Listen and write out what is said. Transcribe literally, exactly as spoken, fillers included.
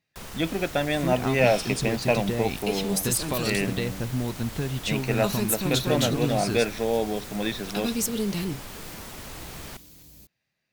Yo creo que también habría que pensar un poco en, en que las, las personas, bueno, al ver robos, como dices vos,